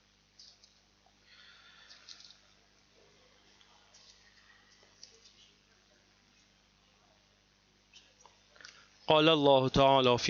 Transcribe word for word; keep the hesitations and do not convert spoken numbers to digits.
قال الله تعالى في